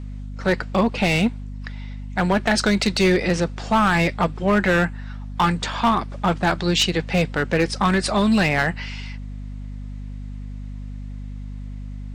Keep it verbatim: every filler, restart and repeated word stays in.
Click OK, and what that's going to do is apply a border on top of that blue sheet of paper, but it's on its own layer.